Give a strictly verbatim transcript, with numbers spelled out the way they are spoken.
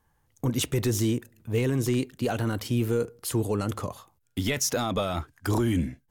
Und ich bitte Sie, wählen Sie die Alternative zu Roland Koch. Jetzt aber grün.